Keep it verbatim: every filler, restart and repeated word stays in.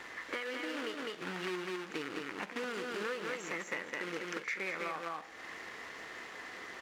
They really make me really think. I think, you know, in a sense that they portray a lot of